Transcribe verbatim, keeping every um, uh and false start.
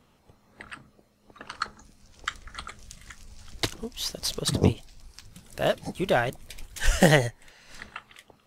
Oops, that's supposed to be... That, you died.